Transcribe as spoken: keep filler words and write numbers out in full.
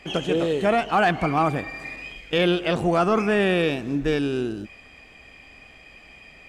Quieto, quieto. Sí. Que ahora, ahora empalma, vamos a ver. El, el jugador de, del...